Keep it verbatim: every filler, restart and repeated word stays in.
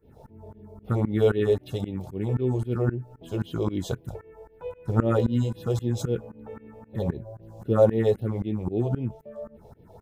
형결의 책인 고린도 후서를 쓸 수 있었다. 그러나 이 서신서에는 그 안에 담긴 모든